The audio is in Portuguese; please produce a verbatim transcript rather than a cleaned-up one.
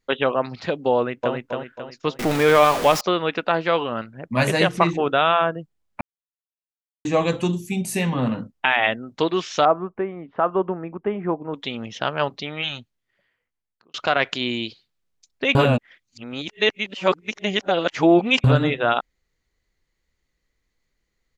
pra jogar muita bola. Então, então, então, se fosse por mim, eu jogava quase toda noite eu tava jogando. É Mas porque tem aí a você faculdade. joga todo fim de semana. É, todo sábado tem. Sábado ou domingo tem jogo no time, sabe? É um time. Os caras que. Tem Ah, mídia de jogo de jogo organizado.